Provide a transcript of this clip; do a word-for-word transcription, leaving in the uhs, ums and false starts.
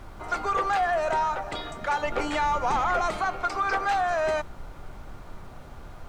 सतगुरु मेरा कलगियां वाला सतगुरु मेरा